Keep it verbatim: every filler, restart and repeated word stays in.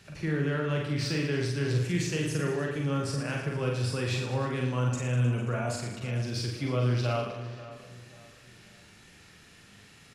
up here, there, like you say, there's there's a few states that are working on some active legislation: Oregon, Montana, Nebraska, Kansas, a few others out.